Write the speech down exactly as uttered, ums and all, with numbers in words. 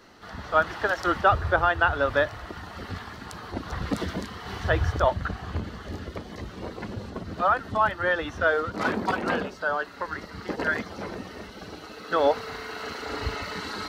So I'm just going to sort of duck behind that a little bit, take stock. Well, I'm fine really, so I'm fine really, so I probably can keep going north.